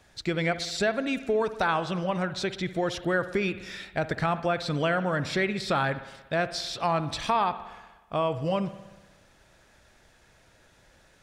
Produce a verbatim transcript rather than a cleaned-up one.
It's giving up seventy-four thousand one hundred sixty-four square feet at the complex in Larimer and Shadyside. That's on top of one